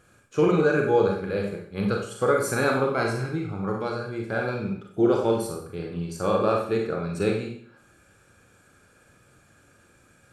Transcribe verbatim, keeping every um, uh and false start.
شغل مدرب واضح من الاخر. يعني انت بتتفرج السنه دي على مربع ذهبي، هو مربع ذهبي فعلا، كوره خالصه يعني، سواء بقى فليك او انزاجي.